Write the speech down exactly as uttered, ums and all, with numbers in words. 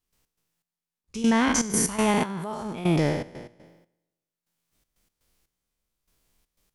Die Martens feiern am Wochenende.